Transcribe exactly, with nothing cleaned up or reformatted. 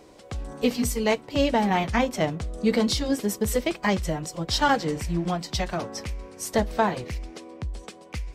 If you select Pay by Line item, you can choose the specific items or charges you want to check out. Step five.